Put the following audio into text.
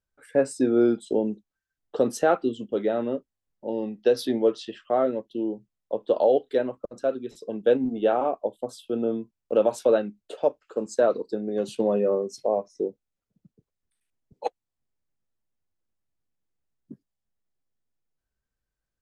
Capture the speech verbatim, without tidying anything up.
Festivals und Konzerte super gerne. Und deswegen wollte ich dich fragen, ob du, ob du auch gerne auf Konzerte gehst und wenn ja, auf was für einem, oder was war dein Top-Konzert, auf dem du jetzt schon mal ja warst? So.